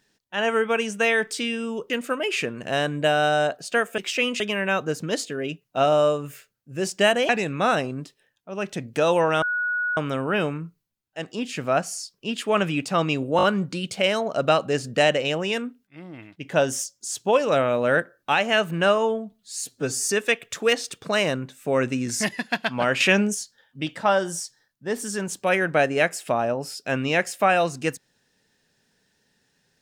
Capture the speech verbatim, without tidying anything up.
And everybody's there to information and uh, start exchanging figuring out this mystery of this dead alien. In mind, I would like to go around the room, and each of us, each one of you tell me one detail about this dead alien. Mm. Because, spoiler alert, I have no specific twist planned for these Martians, because this is inspired by the X-Files, and the X-Files gets